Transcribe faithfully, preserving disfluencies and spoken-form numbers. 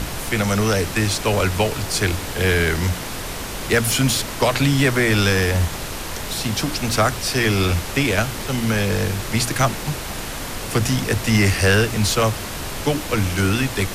finder man ud af, at det står alvorligt til. Øh, jeg synes godt lige, jeg vil øh, sige tusind tak til D R, som øh, viste kampen, fordi at de havde en så god og lødig dækning